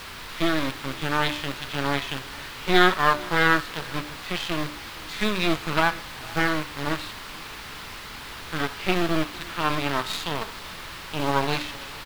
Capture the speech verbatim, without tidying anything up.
hearing from generation to generation. Hear our prayers as we petition to you for that very mercy, for your kingdom to come in our souls, in our relationships.